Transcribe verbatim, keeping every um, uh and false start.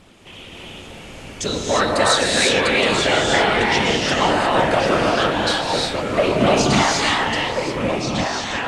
To participate in the management of the government, they must have